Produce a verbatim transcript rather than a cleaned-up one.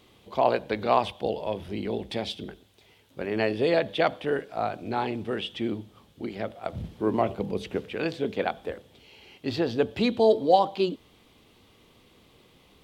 Call it the gospel of the Old Testament. But in Isaiah chapter uh, nine, verse two, we have a remarkable scripture. Let's look it up there. It says, the people walking